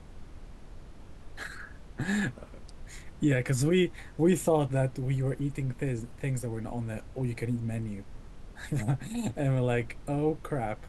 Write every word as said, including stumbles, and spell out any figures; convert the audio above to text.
Yeah, because we we thought that we were eating th things that were not on the all-you-can-eat menu. And we're like, oh crap.